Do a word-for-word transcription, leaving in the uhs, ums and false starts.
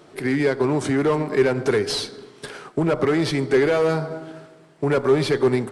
Escribía con un fibrón, eran tres. Una provincia integrada, una provincia con inclusión.